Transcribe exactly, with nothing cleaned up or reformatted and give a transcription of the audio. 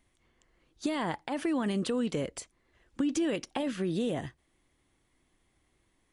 Yeah, everyone enjoyed it. We do it every year.